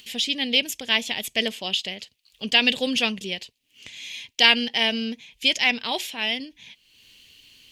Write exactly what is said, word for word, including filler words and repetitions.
die verschiedenen Lebensbereiche als Bälle vorstellt und damit rumjongliert, dann ähm, wird einem auffallen,